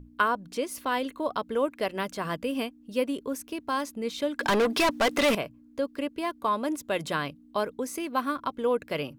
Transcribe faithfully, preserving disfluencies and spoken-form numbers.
आप जिस फ़ाइल को अपलोड करना चाहते हैं यदि उसके पास निःशुल्क अनुज्ञा पत्र है तो कृपया कॉमन्स पर जाएँ और उसे वहाँ अपलोड करें।